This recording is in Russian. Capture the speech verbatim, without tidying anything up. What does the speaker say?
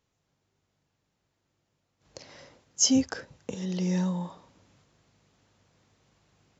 тиг и лео